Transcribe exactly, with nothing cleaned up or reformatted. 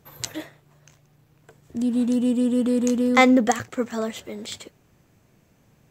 And the back propeller spins too.